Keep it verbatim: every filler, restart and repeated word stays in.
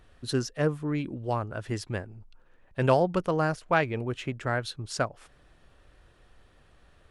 uses every one of his men, and all but the last wagon, which he drives himself.